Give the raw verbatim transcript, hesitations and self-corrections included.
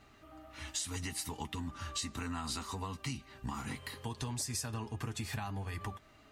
Svedectvo o tom si pre nás zachoval ty, Marek. Potom si sadol oproti chrámovej pokladni.